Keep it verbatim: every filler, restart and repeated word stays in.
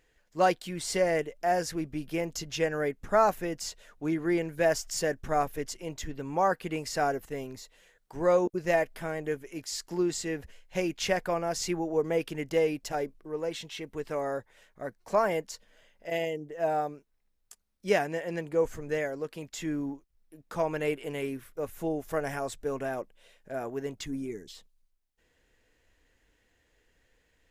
Like you said, as we begin to generate profits, we reinvest said profits into the marketing side of things, grow that kind of exclusive, hey, check on us, see what we're making today type relationship with our, our clients. And, um, yeah, and then, and then go from there, looking to culminate in a, a full front of house build out uh, within two years.